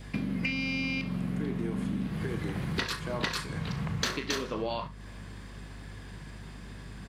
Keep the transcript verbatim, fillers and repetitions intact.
Perdeu, filho. Perdeu. Tchau pra você. You could do with a walk.